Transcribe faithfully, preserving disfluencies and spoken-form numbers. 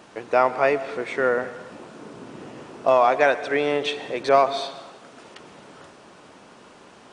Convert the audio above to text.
Downpipe for sure. Oh, I got a three inch exhaust.